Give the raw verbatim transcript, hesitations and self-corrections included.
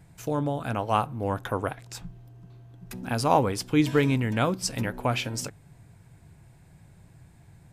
formal, and a lot more correct. As always, please bring in your notes and your questions to